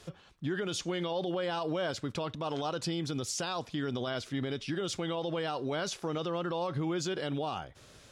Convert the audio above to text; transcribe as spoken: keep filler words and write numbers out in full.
you're going to swing all the way out west. We've talked about a lot of teams in the South here in the last few minutes. You're going to swing all the way out west for another underdog. Who is it and why?